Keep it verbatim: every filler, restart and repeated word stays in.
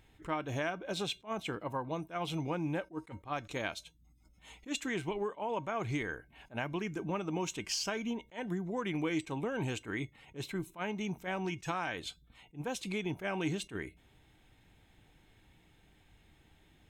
Proud to have as a sponsor of our one thousand one network of podcasts. History is what we're all about here, and I believe that one of the most exciting and rewarding ways to learn history is through finding family ties, investigating family history.